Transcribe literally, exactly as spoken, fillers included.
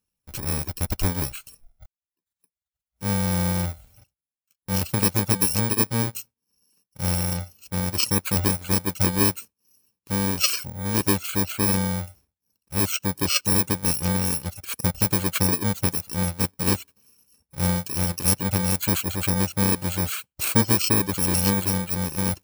Kapitalist. Hm, das sind auf jeden Fall beeindruckend. Äh, meine Beschreibung hat sehr detailliert. Die schwierigste Ausschnitte startet, weil eine relativ komplette soziale Umfeld auf einmal wegbricht. Und äh, gerade in Venetius ist es ja nicht nur dieses physische, das Überleben, sondern